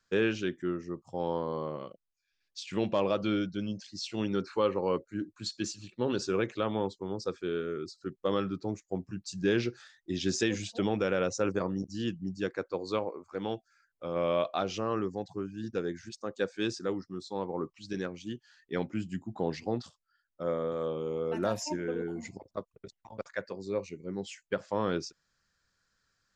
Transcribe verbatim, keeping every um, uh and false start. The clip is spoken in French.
et que je prends. un- Si tu veux, on parlera de, de nutrition une autre fois, genre plus, plus spécifiquement. Mais c'est vrai que là, moi, en ce moment, ça fait, ça fait pas mal de temps que je prends plus petit-déj et j'essaye Ok. justement d'aller à la salle vers midi et de midi à quatorze heures, vraiment euh, à jeun, le ventre vide, avec juste un café. C'est là où je me sens avoir le plus d'énergie. Et en plus, du coup, quand je rentre, euh, Bah, là, t'as c'est, faim pour le coup. je rentre après le sport vers quatorze heures, j'ai vraiment super faim et